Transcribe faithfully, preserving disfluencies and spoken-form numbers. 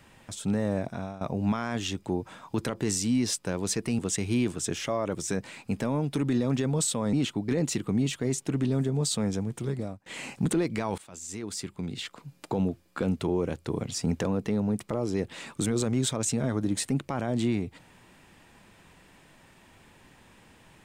né? O mágico, o trapezista, você tem, você ri, você chora, você... Então é um turbilhão de emoções. Místico, o grande circo místico é esse turbilhão de emoções, é muito legal. É muito legal fazer o circo místico, como cantor, ator, assim. Então eu tenho muito prazer. Os meus amigos falam assim, ah, Rodrigo, você tem que parar de...